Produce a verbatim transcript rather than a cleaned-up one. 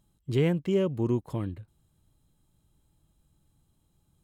ᱡᱚᱭᱚᱱᱛᱤᱭᱟᱹ ᱵᱩᱨᱩ ᱠᱷᱚᱱᱰᱺ